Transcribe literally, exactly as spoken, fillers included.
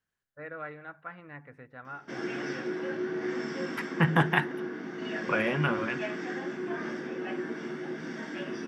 pero hay una página que se llama Wikipedia. Bueno, bueno.